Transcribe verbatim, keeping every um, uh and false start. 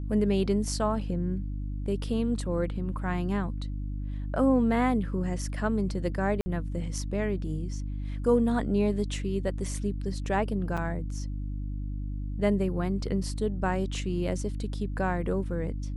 When the maidens saw him, they came toward him crying out, "O man who has come into the garden of the Hesperides, go not near the tree that the sleepless dragon guards." Then they went and stood by a tree as if to keep guard over it.